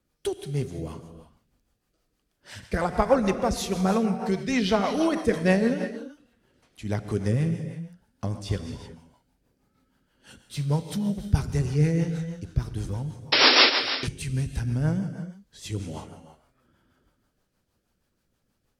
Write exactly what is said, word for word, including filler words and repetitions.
toutes mes voies. Car la parole n'est pas sur ma langue que déjà, ô Éternel, tu la connais entièrement. Tu m'entoures par derrière et par devant, et tu mets ta main sur moi.